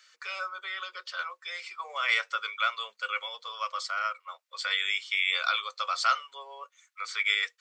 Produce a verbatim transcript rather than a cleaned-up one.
nunca me pegué la cachada, nunca dije como, ay, ya está temblando, un terremoto va a pasar, no. O sea, yo dije, algo está pasando, no sé qué,